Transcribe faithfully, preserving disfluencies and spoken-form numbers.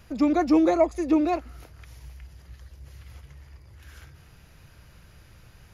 झूम कर झूम कर रॉक्सी झूम कर।